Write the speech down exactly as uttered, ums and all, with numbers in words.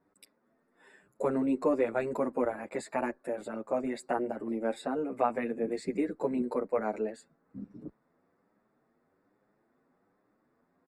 Quan Unicode va incorporar aquests caràcters al codi estàndard universal, va haver de decidir com incorporar-les.